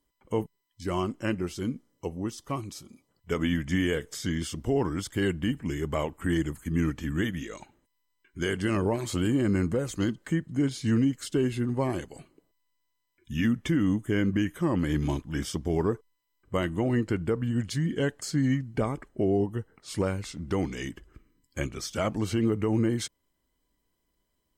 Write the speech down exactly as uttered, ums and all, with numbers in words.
of John Anderson of Wisconsin. W G X C supporters care deeply about Creative Community Radio. Their generosity and investment keep this unique station viable. You too can become a monthly supporter by going to W G X C dot org slash donate and establishing a donation